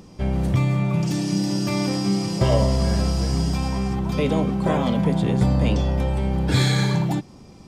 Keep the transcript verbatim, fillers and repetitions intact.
Oh man. Hey, don't cry on the picture. It's paint.